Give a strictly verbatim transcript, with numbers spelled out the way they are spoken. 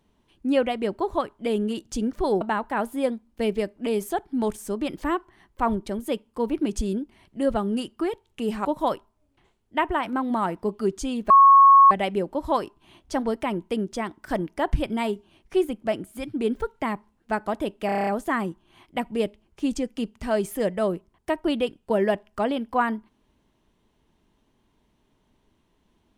Nhiều đại biểu Quốc hội đề nghị chính phủ báo cáo riêng về việc đề xuất một số biện pháp phòng chống dịch cô vít mười chín đưa vào nghị quyết kỳ họp Quốc hội. Đáp lại mong mỏi của cử tri và đại biểu Quốc hội trong bối cảnh tình trạng khẩn cấp hiện nay khi dịch bệnh diễn biến phức tạp và có thể kéo dài, đặc biệt khi chưa kịp thời sửa đổi các quy định của luật có liên quan.